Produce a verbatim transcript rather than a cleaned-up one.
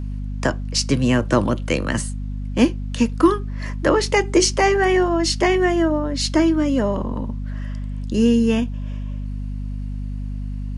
としてみようと思っています。え、結婚？どうしたってしたいわよ、したいわよ、したいわよ。いえいえ、